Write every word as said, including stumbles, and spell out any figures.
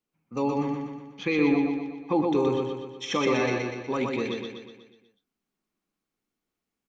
Ddwfn, rhyw, powdwr, sioeau, Loegr.